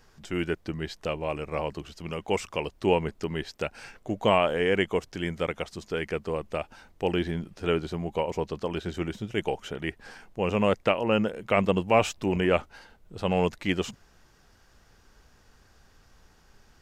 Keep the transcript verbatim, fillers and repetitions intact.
syytetty mistään vaalirahoituksesta, minä en ole koskaan ollut tuomittu mistä. Kukaan ei erikoistilintarkastusta eikä tuota, poliisin selvityksen mukaan osoita, että olisin syyllistynyt rikokseen. Eli voin sanoa, että olen kantanut vastuuni ja sanonut kiitos